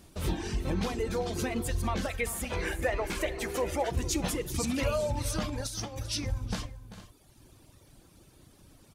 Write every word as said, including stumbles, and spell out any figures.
And when it all ends, it's my legacy that'll thank you for all that you did for me.